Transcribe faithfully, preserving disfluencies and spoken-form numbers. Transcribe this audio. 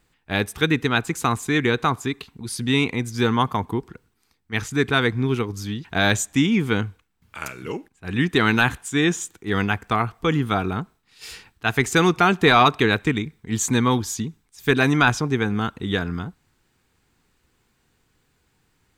Euh, tu traites des thématiques sensibles et authentiques, aussi bien individuellement qu'en couple. Merci d'être là avec nous aujourd'hui. Euh, Steve. Allô? Salut, tu es un artiste et un acteur polyvalent. Tu affectionnes autant le théâtre que la télé et le cinéma aussi. Tu fais de l'animation d'événements également.